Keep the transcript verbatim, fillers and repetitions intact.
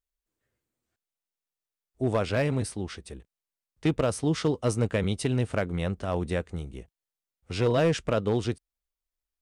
Уважаемый слушатель, ты прослушал ознакомительный фрагмент аудиокниги. Желаешь продолжить